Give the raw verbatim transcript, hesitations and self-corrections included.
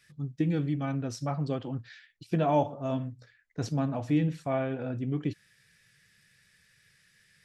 und Dinge, wie man das machen sollte. Und ich finde auch, ähm, dass man auf jeden Fall äh, die Möglichkeit